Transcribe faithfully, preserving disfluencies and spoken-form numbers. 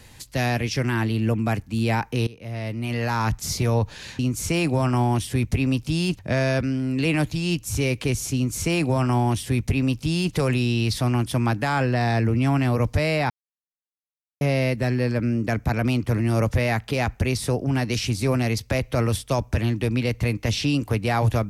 regionali in Lombardia e eh, nel Lazio. Si inseguono sui primi titoli ehm, le notizie che si inseguono sui primi titoli sono insomma dall'Unione Europea, Eh, dal, dal Parlamento dell'Unione Europea, che ha preso una decisione rispetto allo stop nel duemilatrentacinque di auto a